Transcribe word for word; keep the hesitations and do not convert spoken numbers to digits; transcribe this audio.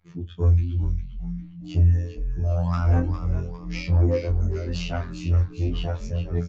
فوتبالی که واقعا شاید از نظر شخصیتی شخصیت